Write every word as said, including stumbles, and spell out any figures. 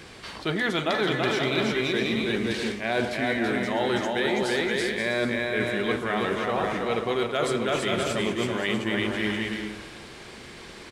So here's another, here's another machine, machine that you can add to your knowledge base, base. And, and if you look around our shop, you've got about a dozen machines, some of them ranging